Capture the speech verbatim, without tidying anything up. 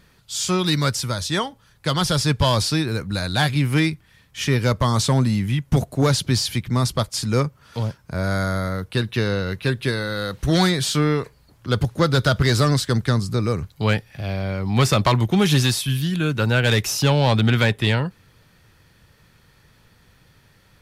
sur les motivations. Comment ça s'est passé, l'arrivée chez Repensons Lévis? Pourquoi spécifiquement ce parti-là? Ouais. Euh, quelques, quelques points sur le pourquoi de ta présence comme candidat là. là. Oui, euh, moi ça me parle beaucoup. Moi je les ai suivis, là, dernière élection en deux mille vingt et un.